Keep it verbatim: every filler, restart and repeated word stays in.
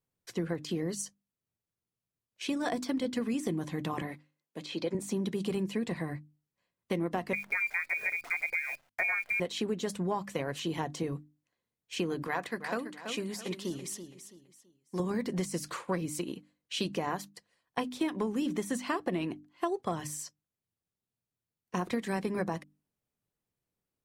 through her tears. Sheila attempted to reason with her daughter, but she didn't seem to be getting through to her. Then Rebecca that she would just walk there if she had to. Sheila grabbed her coat, shoes, and keys. "Lord, this is crazy," she gasped. "I can't believe this is happening. Help us." After driving Rebecca